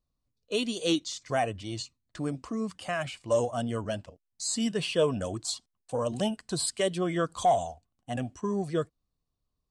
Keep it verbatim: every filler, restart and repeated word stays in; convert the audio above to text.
eighty-eight strategies to improve cash flow on your rental. See the show notes for a link to schedule your call and improve your